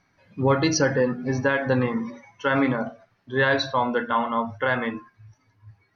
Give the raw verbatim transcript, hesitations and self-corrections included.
What is certain is that the name "Traminer" derives from the town of Tramin.